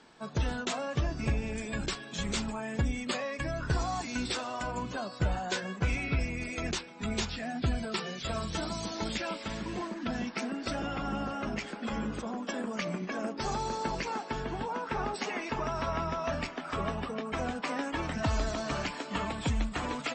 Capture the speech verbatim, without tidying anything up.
这么决定，因为你每个挥手的反应，你浅浅的微笑，就像我每个家，迎风吹过你的头发，我好喜欢厚厚的甜蜜感，用幸福